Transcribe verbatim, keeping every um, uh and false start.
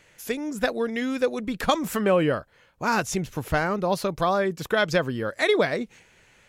Things that were new that would become familiar. Wow, it seems profound. Also probably describes every year. Anyway,